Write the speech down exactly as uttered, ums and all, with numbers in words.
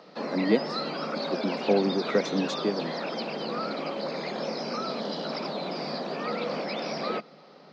And yet, I could not wholly repress a misgiving.